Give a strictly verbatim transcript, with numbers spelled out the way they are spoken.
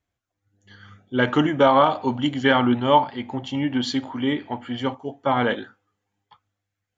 La Kolubara oblique vers le nord et continue de s'écouler en plusieurs courbes parallèles.